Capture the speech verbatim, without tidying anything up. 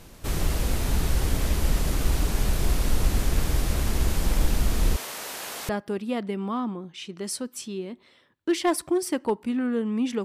Datoria de mamă și de soție își ascunse copilul în mijlocul